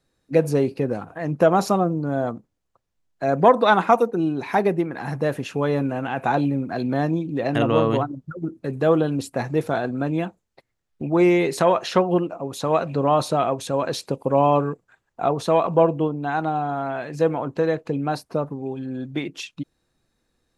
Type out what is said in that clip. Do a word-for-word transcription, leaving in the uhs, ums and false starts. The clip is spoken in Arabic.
جت زي كده انت مثلا. آه، برضو انا حاطط الحاجه دي من اهدافي شويه ان انا اتعلم الماني، لان حلو أوي. برضو انا الدول- الدوله المستهدفه المانيا. وسواء شغل او سواء دراسه او سواء استقرار، او سواء برضو ان انا زي ما قلت لك الماستر والبي اتش دي